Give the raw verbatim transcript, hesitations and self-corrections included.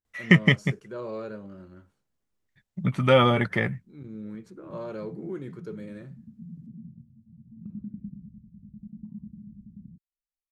Nossa, que da hora, mano. Muito da hora, cara. Muito da hora. Algo único também, né?